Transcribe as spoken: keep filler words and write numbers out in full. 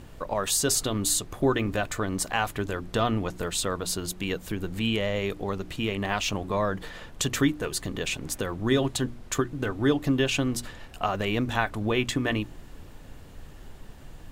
Are systems supporting veterans after they're done with their services, be it through the V A or the P A National Guard, to treat those conditions. They're real, to, tr they're real conditions. Uh, they impact way too many